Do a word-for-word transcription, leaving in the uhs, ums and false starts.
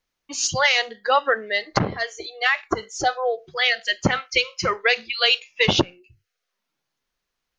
Queensland Government has enacted several plans attempting to regulate fishing.